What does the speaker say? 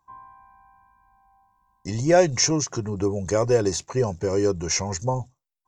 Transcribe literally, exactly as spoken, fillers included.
Il y a une chose que nous devons garder à l'esprit en période de changement,